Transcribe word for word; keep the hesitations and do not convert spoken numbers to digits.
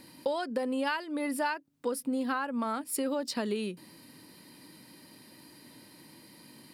ओ दनियाल मिर्जाक पोसनिहार माँ सेहो छलीह।